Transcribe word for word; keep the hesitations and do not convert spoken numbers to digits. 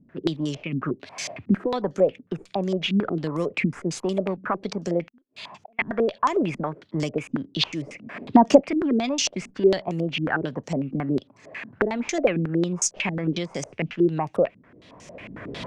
the aviation group. Before the break, is M A G on the road to sustainable profitability? And are there unresolved legacy issues? Now, Captain, you managed to steer M A G out of the pandemic, but I'm sure there remains challenges, especially macro.